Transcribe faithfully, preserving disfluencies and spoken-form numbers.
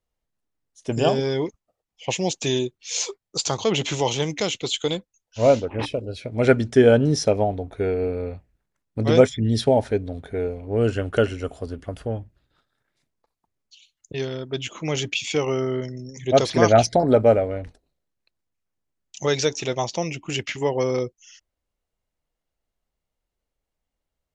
C'était bien? Et ouais, franchement, c'était c'était incroyable. J'ai pu voir G M K, je sais pas si tu connais. Ouais, bah bien sûr, bien sûr. Moi j'habitais à Nice avant, donc euh, moi, de Ouais. base je suis niçois en fait, donc euh, ouais, G M K, j'ai déjà croisé plein de fois, hein. Et euh, bah, du coup, moi, j'ai pu faire euh, le Ouais, parce Top qu'il avait un Mark. stand là-bas, là, ouais. Ouais, exact, il avait un stand. Du coup, j'ai pu voir euh,